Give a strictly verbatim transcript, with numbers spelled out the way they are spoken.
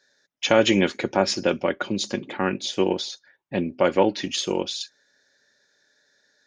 Charging of capacitor by constant current source and by voltage source.